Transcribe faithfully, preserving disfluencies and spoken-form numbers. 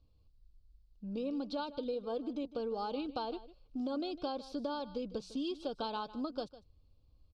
में मझाटले वर्ग दे परोआरें पर नमें कर सुधार दे बसीह् सकारात्मक असर